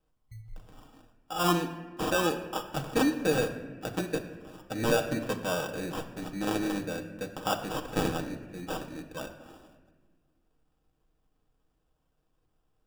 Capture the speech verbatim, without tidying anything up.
Um, so I think that I think that the investing so far is, is mainly that the topic is, is, is, is that